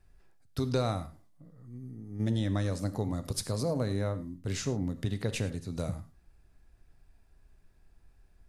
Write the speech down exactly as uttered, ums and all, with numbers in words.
Туда мне моя знакомая подсказала, я пришел, мы перекачали туда